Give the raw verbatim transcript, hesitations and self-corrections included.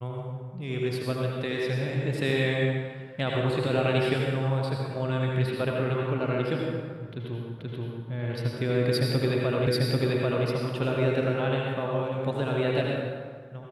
¿no? Y principalmente ese, ese a propósito de la religión, ¿no? Ese es como uno de mis principales problemas con la religión, de tu, de tu, en el sentido de que siento que desvaloriza, siento que desvaloriza mucho la vida terrenal en favor, en pos de la vida eterna.